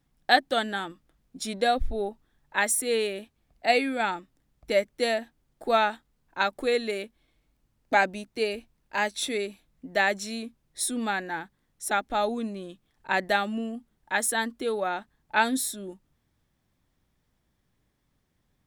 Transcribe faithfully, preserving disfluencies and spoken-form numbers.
etɔ̃ nam, dzideƒo, aseye, eyram, tete, kwa, akɔelie, kpabite, atsɔe, dadzi, sumana, sapawuni, adamu, asantewa, ansu.